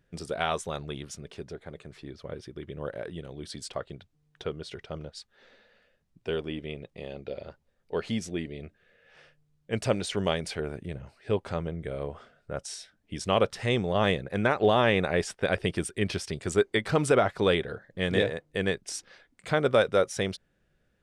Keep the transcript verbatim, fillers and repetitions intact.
as Aslan leaves and the kids are kind of confused. Why is he leaving? Or, you know, Lucy's talking to, to Mister Tumnus. They're leaving and, uh, or he's leaving. And Tumnus reminds her that, you know, he'll come and go. That's, he's not a tame lion. And that line I, th- I think is interesting because it, it comes back later. And, yeah. it, and it's kind of that, that same